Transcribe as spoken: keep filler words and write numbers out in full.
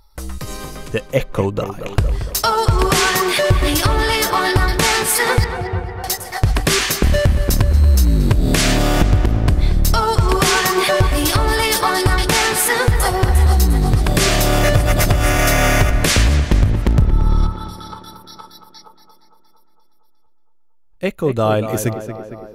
The Echo Dial. Oh, one, the only one I'm dancing. Oh, one, the only one I'm dancing for. Echo Dial is a